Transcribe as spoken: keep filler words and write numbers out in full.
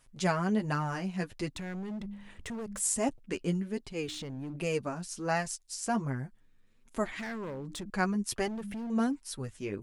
John and I have determined to accept the invitation you gave us last summer for Harold to come and spend a few months with you.